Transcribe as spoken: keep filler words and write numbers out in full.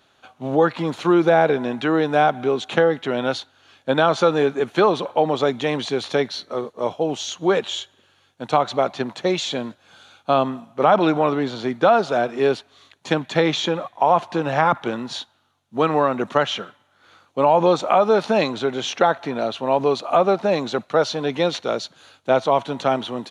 Working through that and enduring that builds character in us. And now suddenly it feels almost like James just takes a, a whole switch and talks about temptation. Um, but I believe one of the reasons he does that is temptation often happens when we're under pressure. When all those other things are distracting us, when all those other things are pressing against us, that's oftentimes when